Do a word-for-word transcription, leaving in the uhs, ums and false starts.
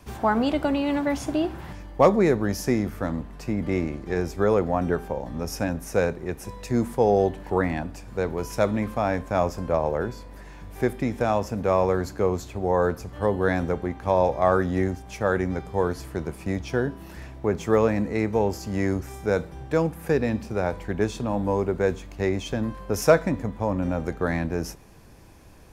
for me to go to university. What we have received from T D is really wonderful in the sense that it's a twofold grant that was seventy-five thousand dollars. fifty thousand dollars goes towards a program that we call Our Youth Charting the Course for the Future, which really enables youth that don't fit into that traditional mode of education. The second component of the grant is